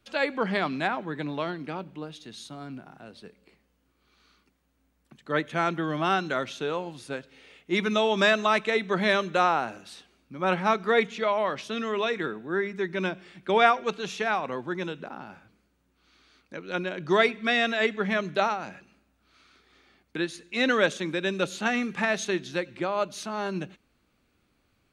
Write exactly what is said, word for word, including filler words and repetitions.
Abraham. Now we're going to learn God blessed his son Isaac. It's a great time to remind ourselves that even though a man like Abraham dies, no matter how great you are, sooner or later we're either going to go out with a shout or we're going to die. And a great man, Abraham, died. But it's interesting that in the same passage that God signed